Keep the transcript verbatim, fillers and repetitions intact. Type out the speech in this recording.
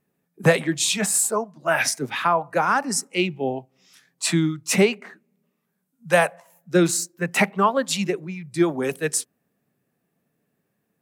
that you're just so blessed of how God is able to take that those the technology that we deal with, that's